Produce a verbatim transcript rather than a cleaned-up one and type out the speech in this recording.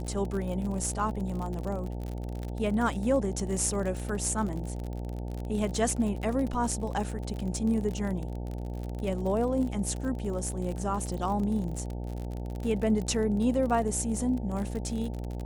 Tilbrian, who was stopping him on the road. He had not yielded to this sort of first summons. He had just made every possible effort to continue the journey. He had loyally and scrupulously exhausted all means. He had been deterred neither by the season nor fatigue,